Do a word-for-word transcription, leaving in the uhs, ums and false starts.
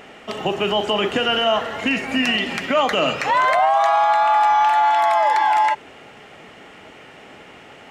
Représentant le Canada, Christy Gordon.